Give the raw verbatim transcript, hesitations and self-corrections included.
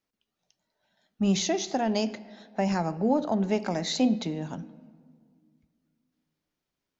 Myn suster en ik, wy hawwe goed ûntwikkele sintuigen.